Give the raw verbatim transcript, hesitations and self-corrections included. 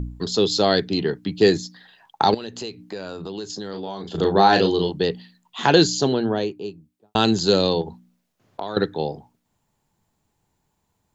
I'm so sorry, Peter, because I want to take uh, the listener along for the ride a little bit. How does someone write a gonzo article?